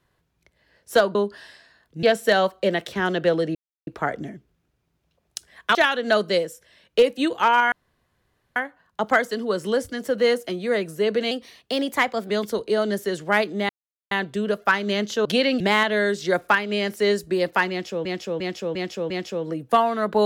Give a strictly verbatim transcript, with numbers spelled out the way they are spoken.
So yourself an accountability partner. I want y'all to know this. If you are a person who is listening to this and you're exhibiting any type of mental illnesses right now due to financial getting matters, your finances, being financial, financial, financial, financial, financially vulnerable,